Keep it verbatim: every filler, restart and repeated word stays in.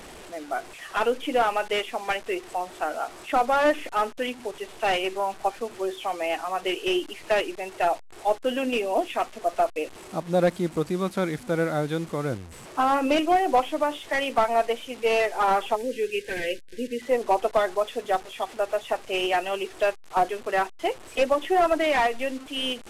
Member. আরো ছিল আমাদের সম্মানিত স্পন্সররা। সবার আন্তরিক প্রচেষ্টায় এবং কঠোর পরিশ্রমে আমাদের এই ইফতার ইভেন্টটা অতুলনীয় সার্থকতা পেল। আপনারা কি প্রতি বছর ইফতারের আয়োজন করেন? মেলবোর্নে বসবাসকারী বাংলাদেশিদের সহযোগিতায় ভিভিসিএফ গত কয়েক বছর যাবত সফলতার সাথে এই অ্যানুয়াল ইফতার আয়োজন করে আসছে। এবছর আমাদের এই আয়োজনটি